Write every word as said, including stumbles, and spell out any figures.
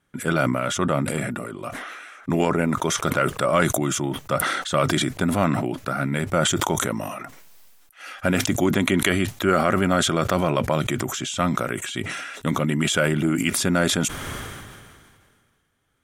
elämää sodan ehdoilla. Nuoren, koska täyttä aikuisuutta, saati sitten vanhuutta hän ei päässyt kokemaan. Hän ehti kuitenkin kehittyä harvinaisella tavalla palkituksi sankariksi, jonka nimi säilyy itsenäisen